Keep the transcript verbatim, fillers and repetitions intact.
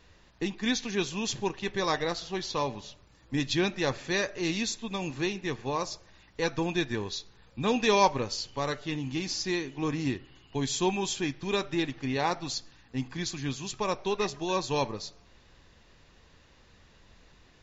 Em Cristo Jesus, porque pela graça sois salvos, mediante a fé, e isto não vem de vós, é dom de Deus. Não de obras, para que ninguém se glorie, pois somos feitura dele, criados em Cristo Jesus para todas as boas obras,